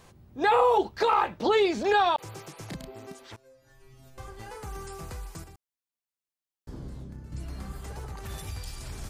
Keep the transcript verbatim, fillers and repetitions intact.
No! God, please, no!